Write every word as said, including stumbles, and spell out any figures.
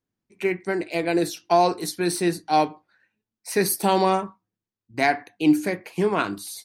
treatment against all species of schistosoma that infect humans.